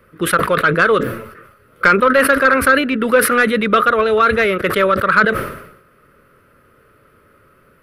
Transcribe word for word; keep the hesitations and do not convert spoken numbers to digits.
pusat kota Garut. Kantor Desa Karangsari diduga sengaja dibakar oleh warga yang kecewa terhadap